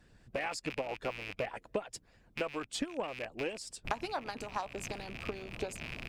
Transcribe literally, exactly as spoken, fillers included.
basketball coming back. But number two on that list, I think our mental health is going to improve just